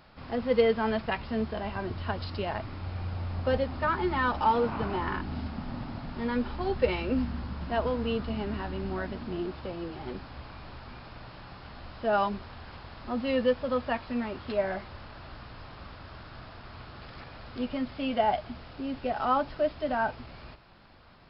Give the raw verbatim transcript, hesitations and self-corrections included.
as it is on the sections that I haven't touched yet. But it's gotten out all of the mats, and I'm hoping that will lead to him having more of his mane staying in. So I'll do this little section right here. You can see that these get all twisted up